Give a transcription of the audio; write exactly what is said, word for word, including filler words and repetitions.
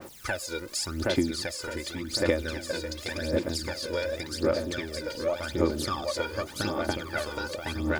Precedents and twos separating together and discuss where things run to, hopes are so hopes are and